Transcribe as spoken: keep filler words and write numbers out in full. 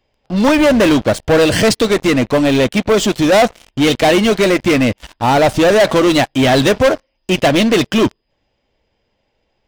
Muy bien de Lucas, por el gesto que tiene con el equipo de su ciudad y el cariño que le tiene a la ciudad de A Coruña y al Depor y también del club.